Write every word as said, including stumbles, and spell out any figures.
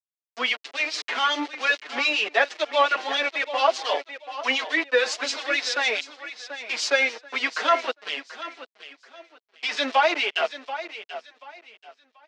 Will you please come with me? That's the bottom line of the apostle. When you read this, this is what he's saying. He's saying, will you come with me? He's inviting us.